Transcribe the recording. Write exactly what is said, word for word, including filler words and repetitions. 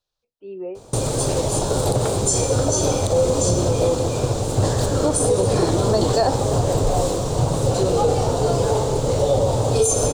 Active. Uf, me encanta.